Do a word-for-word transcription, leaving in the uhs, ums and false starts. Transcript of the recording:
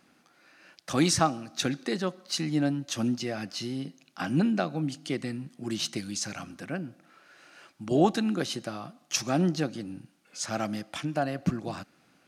더 이상 절대적 진리는 존재하지 않는다고 믿게 된 우리 시대의 사람들은 모든 것이 다 주관적인 사람의 판단에 불과하다.